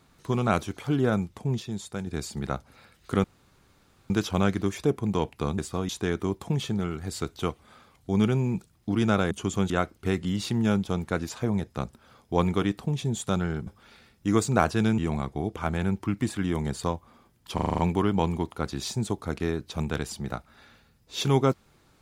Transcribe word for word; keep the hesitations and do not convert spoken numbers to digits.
폰은 아주 편리한 통신 수단이 됐습니다. 그런데 전화기도 휴대폰도 없던 데서 이 시대에도 통신을 했었죠. 오늘은 우리나라의 조선 약 백이십 년 전까지 사용했던 원거리 통신 수단을 이것은 낮에는 이용하고 밤에는 불빛을 이용해서 정보를 먼 곳까지 신속하게 전달했습니다. 신호가